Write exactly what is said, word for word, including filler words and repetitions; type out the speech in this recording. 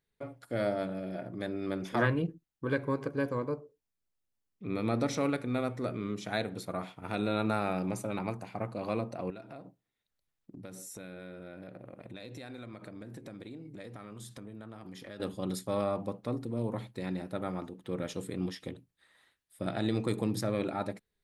آه، من من حرب. يعني بقول لك هو انت طلعت غلط. ما ما اقدرش اقول لك ان انا طلع، مش عارف بصراحة هل انا مثلا عملت حركة غلط او لا. بس آه، لقيت يعني لما كملت تمرين، لقيت على نص التمرين ان انا مش قادر خالص، فبطلت بقى ورحت يعني اتابع مع الدكتور اشوف ايه المشكلة. فقال لي ممكن يكون بسبب القعدة